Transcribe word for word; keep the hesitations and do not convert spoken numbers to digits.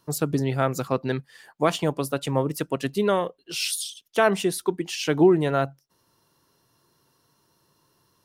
sobie z Michałem Zachodnym właśnie o postaci Mauricio Pochettino. Chciałem się skupić szczególnie na